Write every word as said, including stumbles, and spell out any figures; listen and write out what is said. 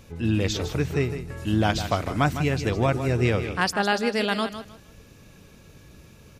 les ofrece las farmacias de guardia de hoy. Hasta las diez de la noche.